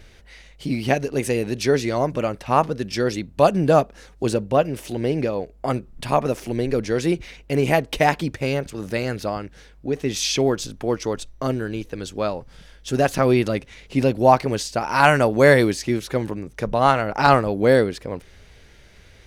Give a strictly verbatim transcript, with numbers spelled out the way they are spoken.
He had, the, like I say, the jersey on, but on top of the jersey, buttoned up, was a button flamingo on top of the flamingo jersey, and he had khaki pants with Vans on with his shorts, his board shorts, underneath them as well. So that's how he'd, like, he'd, like, walk in with style. I don't know where he was, he was coming from, the Cabana, I don't know where he was coming from.